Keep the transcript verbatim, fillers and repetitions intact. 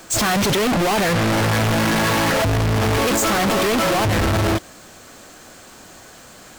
It's time to drink water. It's time to drink water.